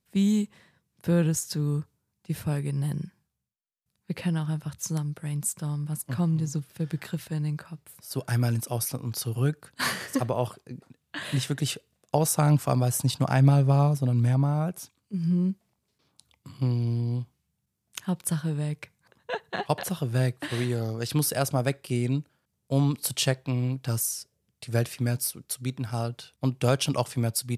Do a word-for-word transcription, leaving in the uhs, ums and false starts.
Wie würdest du die Folge nennen? Wir können auch einfach zusammen brainstormen. Was mhm. kommen dir so für Begriffe in den Kopf? So einmal ins Ausland und zurück. Ist aber auch nicht wirklich Aussagen, vor allem weil es nicht nur einmal war, sondern mehrmals. Mhm. Mhm. Hauptsache weg. Hauptsache weg, for real. Ich musste erstmal weggehen, um zu checken, dass die Welt viel mehr zu, zu bieten hat und Deutschland auch viel mehr zu bieten